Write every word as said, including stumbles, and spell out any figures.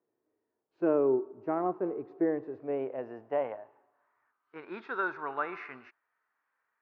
So Jonathan experiences me as his dad. In each of those relationships,